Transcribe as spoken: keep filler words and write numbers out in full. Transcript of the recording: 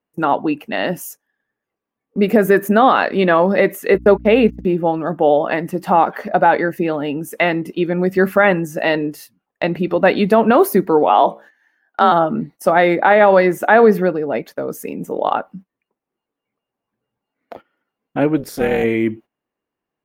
not weakness, because it's not, you know, it's it's okay to be vulnerable and to talk about your feelings, and even with your friends and and people that you don't know super well. Um, so I I always I always really liked those scenes a lot. I would say